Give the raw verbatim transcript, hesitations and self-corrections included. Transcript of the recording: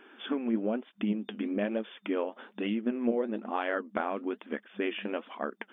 whom we once deemed to be men of skill, they even more than I are bowed with vexation of heart.